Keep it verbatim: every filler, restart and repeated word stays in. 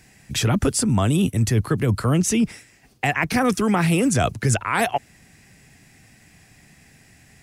should I put some money into cryptocurrency? And I kind of threw my hands up because I